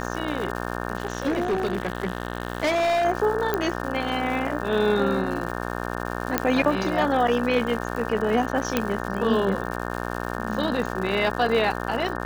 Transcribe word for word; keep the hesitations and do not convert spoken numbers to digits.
優しいですよ、とにかく。えー、そうなんですね。うん。なんか陽気なのはイメージつくけど、優しいんですね。いいです。そうですね。やっぱね、あれ、